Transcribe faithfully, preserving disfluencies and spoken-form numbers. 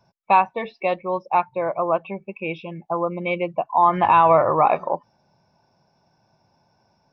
Faster schedules after electrification eliminated the on-the-hour arrival.